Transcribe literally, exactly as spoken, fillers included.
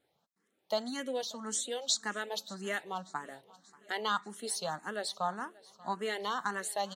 Tenia dues solucions que vam estudiar amb el pare: anar oficial a l'escola o bé anar a la Salle